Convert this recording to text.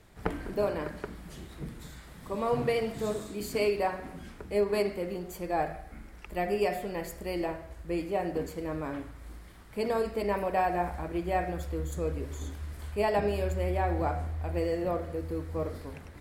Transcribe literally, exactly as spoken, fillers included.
Dona, como un vento lixeira, eu vente vin chegar, traguías unha estrela beillándoche na man. Que noite namorada a brillar nos teus ollos, que alamíos de agua alrededor do teu corpo.